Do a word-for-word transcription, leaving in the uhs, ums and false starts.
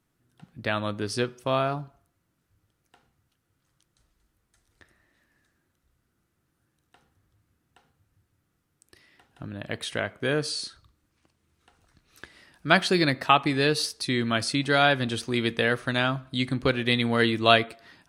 Download the zip file. I'm going to extract this. I'm actually going to copy this to my C drive and just leave it there for now. You can put it anywhere you'd like.